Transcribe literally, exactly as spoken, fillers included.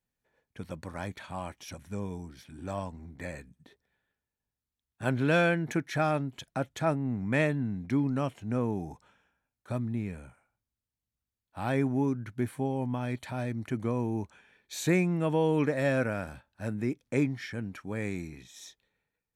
to the bright hearts of those long dead, and learn to chant a tongue men do not know. Come near. I would, before my time to go, sing of old Eire and the ancient ways.